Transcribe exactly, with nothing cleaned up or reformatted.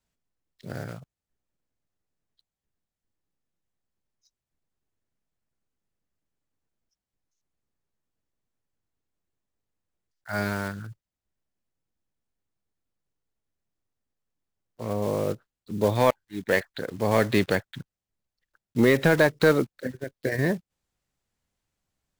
É. हाँ। और बहुत डीप एक्टर, बहुत डीप एक्टर, मेथड एक्टर कह सकते हैं।